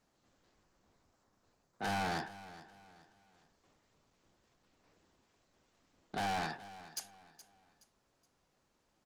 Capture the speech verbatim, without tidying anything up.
À à